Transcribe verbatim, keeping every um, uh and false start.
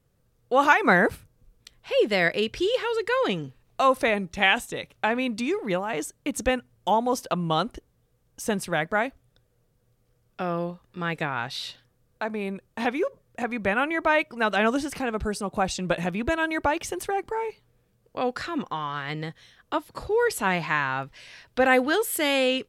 Well, hi, Murph. Hey there, A P. How's it going? Oh, fantastic. I mean, do you realize it's been almost a month since RAGBRAI? Oh, my gosh. I mean, have you have you been on your bike? Now, I know this is kind of a personal question, but have you been on your bike since RAGBRAI? Oh, come on. Of course I have. But I will say